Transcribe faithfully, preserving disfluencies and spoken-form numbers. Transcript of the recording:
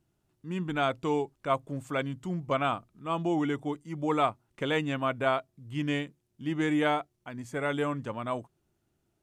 min bɛna to ka kunfilanitun bana n'an b'o wele ko Ebola kɛlɛ ɲɛma da Guinée, Liberia ani Sierra Leone jamanaw.